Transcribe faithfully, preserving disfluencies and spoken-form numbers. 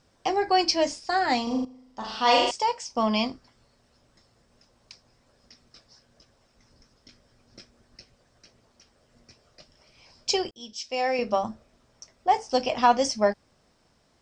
and we're going to assign the highest exponent to each variable. Let's look at how this works.